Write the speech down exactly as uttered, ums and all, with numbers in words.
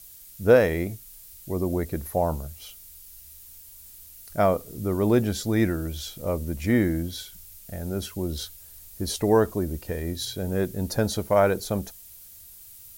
They were the wicked farmers. Now, the religious leaders of the Jews, and this was historically the case, and it intensified at some time,